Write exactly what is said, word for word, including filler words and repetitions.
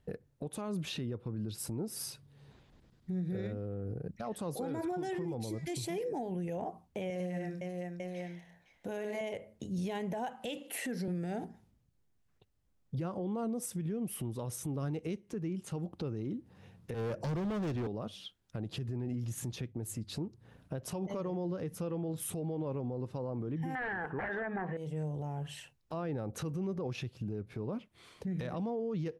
E, o tarz bir şey yapabilirsiniz. Hı hı. Ee, ya o tarz, o evet, mamaların içinde şey mi oluyor? Ee, e, e, böyle yani daha et türü mü? Ya onlar nasıl biliyor musunuz? Aslında hani et de değil, tavuk da değil. Ee, aroma veriyorlar. Hani kedinin ilgisini çekmesi için. Yani tavuk evet. aromalı, et aromalı, somon aromalı falan böyle bir ha, aroma veriyorlar. Aynen, tadını da o şekilde yapıyorlar. E, ama o ya,